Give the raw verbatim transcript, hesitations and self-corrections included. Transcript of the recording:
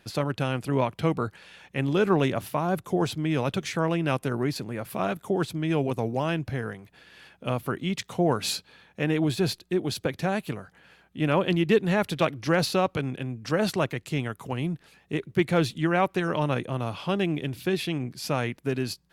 summertime through October, and literally a five-course meal. I took Charlene out there recently, a five-course meal with a wine pairing uh, for each course, and it was just, it was spectacular. You know, and you didn't have to like dress up and, and dress like a king or queen it, because you're out there on a on a hunting and fishing site that is